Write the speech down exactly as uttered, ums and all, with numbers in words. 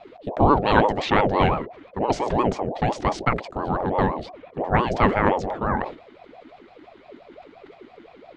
He pulled me under the chandelier, and Missus Linton placed her spectacles on her nose and raised her hands in horror.